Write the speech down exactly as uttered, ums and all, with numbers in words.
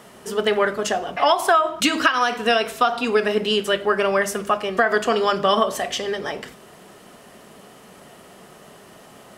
This is what they wore to Coachella. Also, do kind of like that they're like, fuck you, we're the Hadids, like we're gonna wear some fucking Forever twenty-one boho section and like